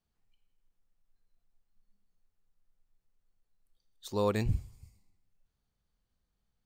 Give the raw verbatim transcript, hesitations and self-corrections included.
It's loading.